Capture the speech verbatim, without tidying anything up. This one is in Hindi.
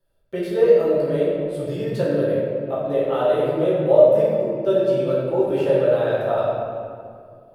पिछले अंक में सुधीर चंद्र ने अपने आलेख में बौद्धिक उत्तरजीवन को विषय बनाया था।